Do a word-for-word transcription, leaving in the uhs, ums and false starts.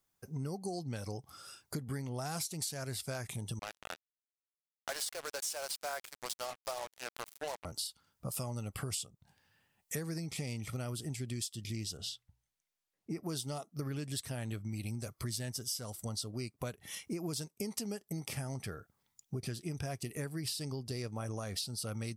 no gold medal could bring lasting satisfaction to my life. I discovered that satisfaction was not found in a performance, but found in a person. Everything changed when I was introduced to Jesus. It was not the religious kind of meeting that presents itself once a week, but it was an intimate encounter which has impacted every single day of my life since I made